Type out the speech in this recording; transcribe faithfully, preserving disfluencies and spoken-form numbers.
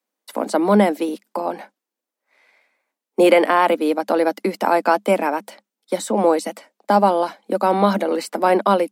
kasvonsa monen viikkoon. Niiden ääriviivat olivat yhtä aikaa terävät ja sumuiset tavalla, joka on mahdollista vain alittaa